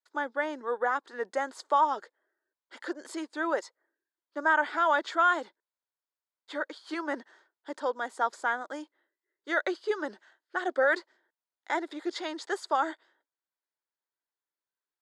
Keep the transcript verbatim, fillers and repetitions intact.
My brain were wrapped in a dense fog. I couldn't see through it, no matter how I tried. You're a human, I told myself silently. You're a human, not a bird. And if you could change this far...